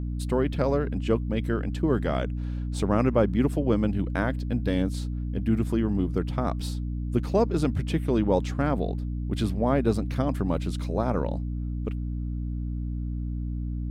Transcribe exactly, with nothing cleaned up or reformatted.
storyteller and joke maker and tour guide, surrounded by beautiful women who act and dance and dutifully remove their tops. The club isn't particularly well traveled, which is why it doesn't count for much as collateral.